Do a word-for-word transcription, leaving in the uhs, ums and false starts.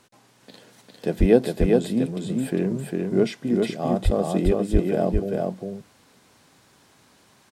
Der Wert der, der Musik, der Musik Film, Film, Hörspiel, Hörspiel, Theater, Theater, Serie, Serie, Werbung. Werbung